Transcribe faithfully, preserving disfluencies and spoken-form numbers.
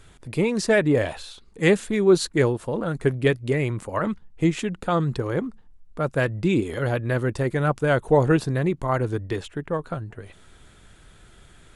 The king said yes, if he was skilful and could get game for him, he should come to him, but that deer had never taken up their quarters in any part of the district or country.